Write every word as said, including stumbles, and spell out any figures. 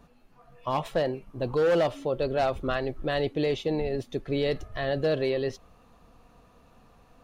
Often, the goal of photograph mani- manipulation is to create another realistic